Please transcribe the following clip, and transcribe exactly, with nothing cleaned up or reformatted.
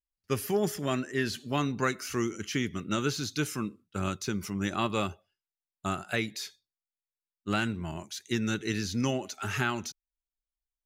The fourth one is one breakthrough achievement. Now, this is different, uh, Tim, from the other uh, eight landmarks in that it is not a how to